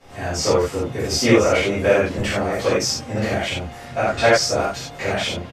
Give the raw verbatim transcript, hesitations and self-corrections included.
And so if the, if the steel is actually embedded internally in plates in the connection, that protects that connection.